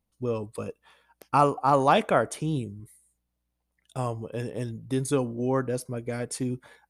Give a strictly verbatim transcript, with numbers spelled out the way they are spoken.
will, but I I like our team. Um, and, and Denzel Ward, that's my guy too.